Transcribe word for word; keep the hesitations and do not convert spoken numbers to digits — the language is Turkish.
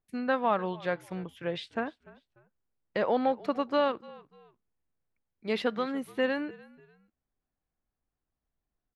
içinde var olacaksın bu süreçte. E, o noktada da yaşadığın hislerin